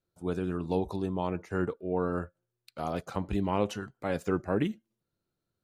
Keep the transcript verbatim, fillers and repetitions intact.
whether they're locally monitored or uh, like company monitored by a third party?